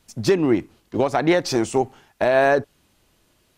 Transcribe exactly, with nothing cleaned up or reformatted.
January because I did so uh